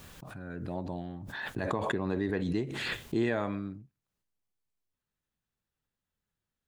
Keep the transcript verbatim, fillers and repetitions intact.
euh, dans, dans l'accord que l'on avait validé. Et... Euh,